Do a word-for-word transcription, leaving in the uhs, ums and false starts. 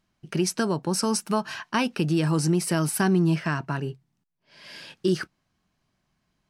Kristovo posolstvo, aj keď jeho zmysel sami nechápali. Ich